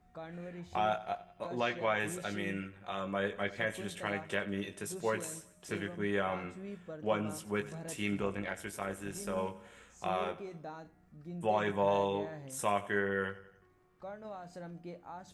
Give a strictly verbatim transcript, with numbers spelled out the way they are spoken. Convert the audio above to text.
Uh, uh, likewise, I mean, uh, my my parents are just trying to get me into sports, specifically um, ones with team building exercises. So, uh, volleyball, soccer,